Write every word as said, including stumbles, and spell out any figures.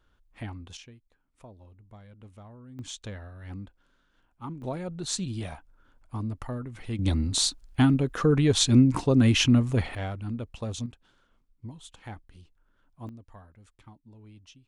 handshake followed by a devouring stare, and "I'm glad to see ye," on the part of Higgins, and a courteous inclination of the head, and a pleasant "most happy" on the part of Count Luigi.